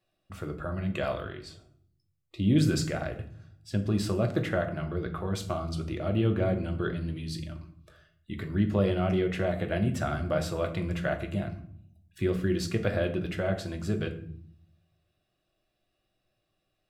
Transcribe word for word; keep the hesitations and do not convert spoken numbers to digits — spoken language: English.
for the permanent galleries. To use this guide, simply select the track number that corresponds with the audio guide number in the museum. You can replay an audio track at any time by selecting the track again. Feel free to skip ahead to the tracks in exhibit